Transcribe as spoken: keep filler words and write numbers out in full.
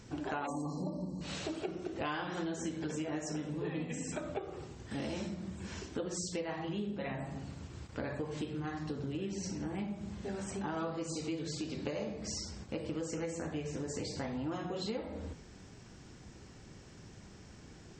calma, calma, não se entusiasme por isso, né? Vamos esperar Libra para confirmar tudo isso, não é? Eu, assim, ao receber os feedbacks, é que você vai saber se você está em um apogeu